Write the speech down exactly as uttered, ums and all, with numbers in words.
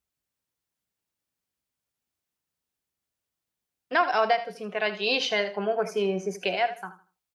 No, ho detto si interagisce, comunque si si scherza.